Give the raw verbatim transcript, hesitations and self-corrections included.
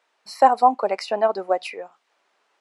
Fervent collectionneur de voitures.